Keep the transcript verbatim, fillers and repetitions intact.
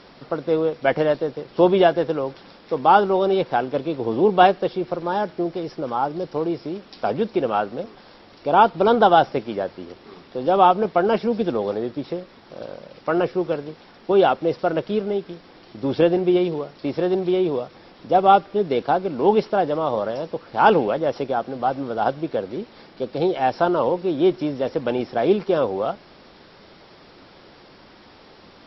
पढ़ते हुए बैठे रहते थे, सो भी जाते थे लोग। तो बाद लोगों ने ये ख्याल करके कि हुजूर बाहर तशरीफ फरमाया, और क्योंकि इस नमाज में थोड़ी सी तहज्जुद की नमाज में किरात बुलंद आवाज से की जाती है, तो जब आपने पढ़ना शुरू की तो लोगों ने भी पीछे पढ़ना शुरू कर दी, कोई आपने इस पर नकीर नहीं की। दूसरे दिन भी यही हुआ, तीसरे दिन भी यही हुआ। जब आपने देखा कि लोग इस तरह जमा हो रहे हैं तो ख्याल हुआ, जैसे कि आपने बाद में वजाहत भी कर दी, कि कहीं ऐसा ना हो कि ये चीज जैसे बनी इसराइल के यहाँ हुआ